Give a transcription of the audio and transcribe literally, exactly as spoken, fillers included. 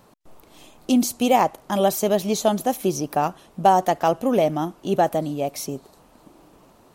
Inspirat en les seves lliçons de física, va atacar el problema i va tenir èxit.